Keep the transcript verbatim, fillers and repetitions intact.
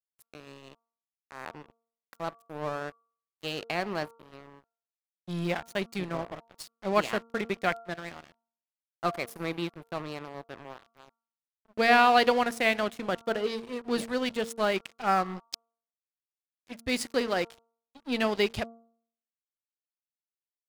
a um, club for gay and lesbian. Yes, I do know about this. I watched yeah. a pretty big documentary on it. Okay, so maybe you can fill me in a little bit more. Well, I don't want to say I know too much, but it, it was really just like, um, it's basically like, you know, they kept